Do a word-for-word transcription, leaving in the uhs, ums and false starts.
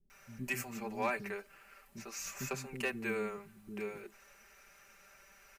défenseur droit avec euh, soixante-quatre de, de,